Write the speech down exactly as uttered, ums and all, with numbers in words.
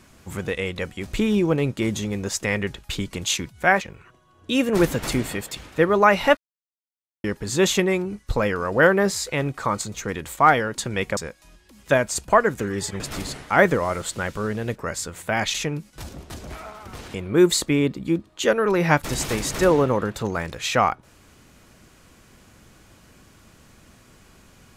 over the A W P when engaging in the standard peek and shoot fashion. Even with a two fifty, they rely heavily on their positioning, player awareness, and concentrated fire to make up it. That's part of the reason to use either auto sniper in an aggressive fashion. In move speed, you generally have to stay still in order to land a shot.